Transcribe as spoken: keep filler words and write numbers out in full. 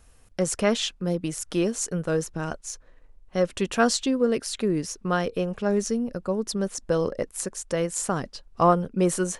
as cash may be scarce in those parts, have to trust you will excuse my enclosing a goldsmith's bill at six days' sight on Messrs